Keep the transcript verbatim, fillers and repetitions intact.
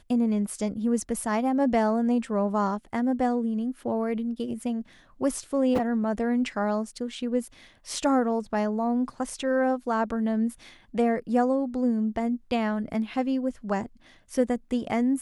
In an instant, he was beside Amabel, and they drove off, Amabel leaning forward and gazing wistfully at her mother and Charles till she was startled by a long cluster of laburnums, their yellow bloom bent down and heavy with wet, so that the ends